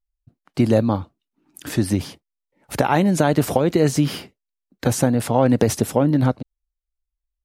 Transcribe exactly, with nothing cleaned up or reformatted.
Dilemma für sich. Auf der einen Seite freut er sich, dass seine Frau eine beste Freundin hat,